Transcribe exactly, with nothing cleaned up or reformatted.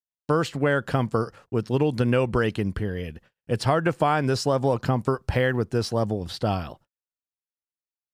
First wear comfort with little to no break-in period. It's hard to find this level of comfort paired with this level of style.